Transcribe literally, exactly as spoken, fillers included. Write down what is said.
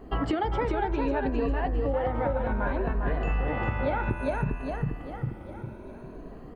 Do you want to try? Do you want to do you have a notepad or whatever on mind? Yeah, yeah, yeah, yeah.